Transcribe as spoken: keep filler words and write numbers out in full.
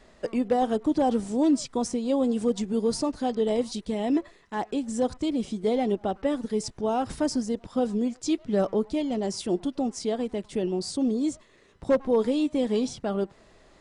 Hubert Coutarvound, conseiller au niveau du bureau central de la F J K M, a exhorté les fidèles à ne pas perdre espoir face aux épreuves multiples auxquelles la nation tout entière est actuellement soumise. Propos réitérés par le